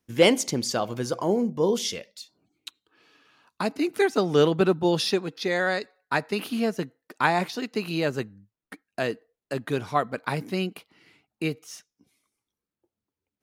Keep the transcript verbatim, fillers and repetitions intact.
convinced himself of his own bullshit. I think there's a little bit of bullshit with Jarrett. I think he has a, I actually think he has a, a, a good heart, but I think it's,